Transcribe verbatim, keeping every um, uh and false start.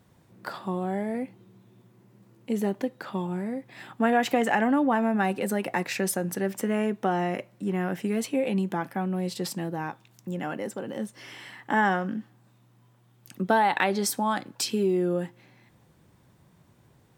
car. Is that the car? Oh my gosh, guys, I don't know why my mic is like extra sensitive today, but you know, if you guys hear any background noise, just know that, you know, it is what it is. Um, but I just want to